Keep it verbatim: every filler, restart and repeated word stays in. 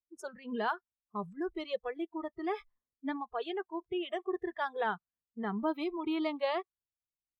சொல்றீங்களா? அவ்ளோ பெரிய பள்ளிக்கூடத்துல நம்ம பையனை கூப்பிட்டு இடம் கொடுத்திருக்காங்களா? நம்பவே முடியலங்க.